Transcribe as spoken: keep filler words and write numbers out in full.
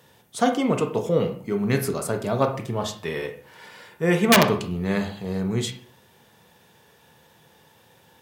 最近もちょっと本読む熱が最近上がってきまして、えー、暇な時にね、えー、無意識